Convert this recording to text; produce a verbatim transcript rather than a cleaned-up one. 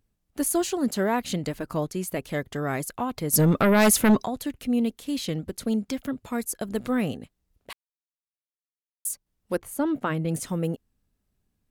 The social interaction difficulties that characterize autism arise from altered communication between different parts of the brain, with some findings homing